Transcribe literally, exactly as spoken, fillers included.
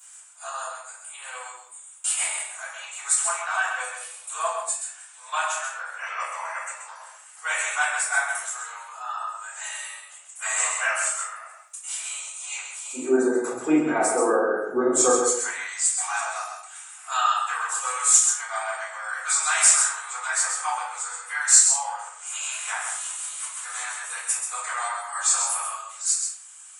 um, you know, kid. I mean, he was twenty-nine, but he looked much younger. He ended up going up to the room. Right, he invited us back to his room, um, and, and he, he, he, he was a complete mess. There were room service trees piled up. Um, there were clothes strewn about everywhere. It was a nice room. It was a nice house public. It was a very small room. He, yeah, he demanded that to look at our, our cell phones.